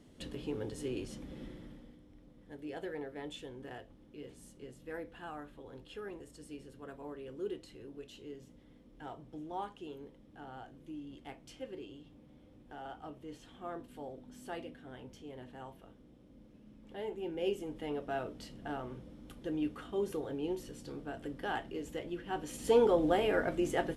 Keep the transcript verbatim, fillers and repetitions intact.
to the human disease. And the other intervention that is, is very powerful in curing this disease is what I've already alluded to, which is uh, blocking uh, the activity uh, of this harmful cytokine T N F alpha. I think the amazing thing about um, the mucosal immune system, about the gut, is that you have a single layer of these epithelial